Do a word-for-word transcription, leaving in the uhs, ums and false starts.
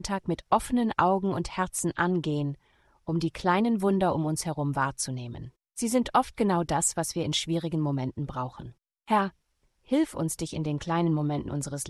Tag mit offenen Augen und Herzen angehen, um die kleinen Wunder um uns herum wahrzunehmen. Sie sind oft genau das, was wir in schwierigen Momenten brauchen. Herr, hilf uns, dich in den kleinen Momenten unseres